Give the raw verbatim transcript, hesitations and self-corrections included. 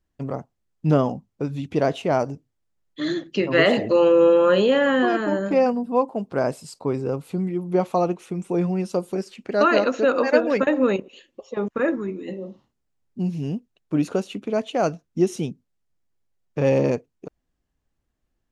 Lembrar. Não, eu vi pirateado. Que Não gostei. Ué, por quê? vergonha! Eu não vou comprar essas coisas. O filme, eu ia falar que o filme foi ruim, eu só foi assistir Foi, pirateado o porque o filme, o filme era filme ruim. foi ruim. O filme foi ruim mesmo. Uhum. Por isso que eu assisti pirateado. E assim, é,